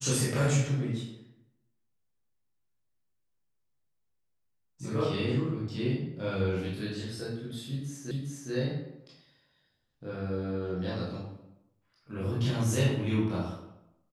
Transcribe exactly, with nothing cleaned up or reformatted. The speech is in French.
Je sais pas du tout, mec. C'est Ok, pas? ok. Euh, je vais te dire ça tout de suite. C'est... c'est, euh, Merde, attends. Le requin zèbre ou léopard?